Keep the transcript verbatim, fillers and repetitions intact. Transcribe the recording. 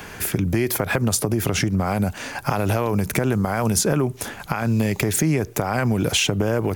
في البيت، فنحب نستضيف رشيد معنا على الهواء ونتكلم معاه ونسأله عن كيفية تعامل الشباب